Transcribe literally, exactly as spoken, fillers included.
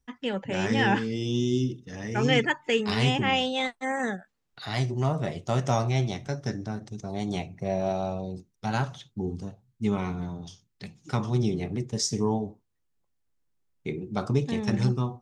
Các kiểu thế nhở. Đấy, Có người đấy, thất tình ai nghe cũng hay nha. ai cũng nói vậy. Tôi toàn nghe nhạc thất tình thôi, tôi toàn nghe nhạc uh, ballad buồn thôi. Nhưng mà không có nhiều nhạc mít tơ Siro. Kiểu, bạn có biết nhạc Thanh Ừ. Hưng không?